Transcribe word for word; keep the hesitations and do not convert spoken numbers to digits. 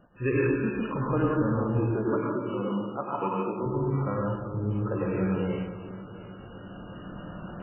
The explicit comparison among these applications are